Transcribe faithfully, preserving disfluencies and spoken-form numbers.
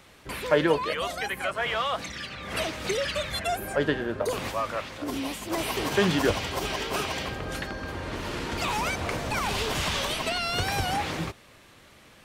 大量剣。気をつけてくださいよ。あ、いたいたいた。チェンジいるよ。